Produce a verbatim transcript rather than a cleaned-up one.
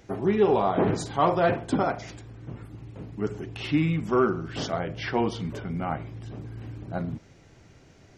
realize how that touched with the key verse I had chosen tonight. And